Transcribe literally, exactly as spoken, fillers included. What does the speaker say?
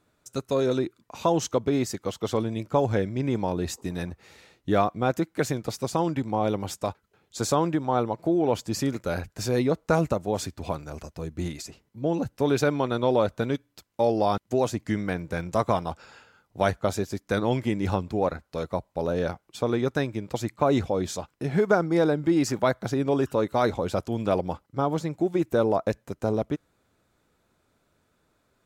toi oli hauska biisi, koska se oli niin kauhean minimalistinen. Ja mä tykkäsin tuosta soundimaailmasta. Se soundimaailma kuulosti siltä, että se ei ole tältä vuosituhannelta toi biisi. Mulle tuli semmoinen olo, että nyt ollaan vuosikymmenten takana, vaikka se sitten onkin ihan tuore toi kappale. Ja se oli jotenkin tosi kaihoisa. Ja hyvän mielen biisi, vaikka siinä oli toi kaihoisa tunnelma. Mä voisin kuvitella, että tällä pit-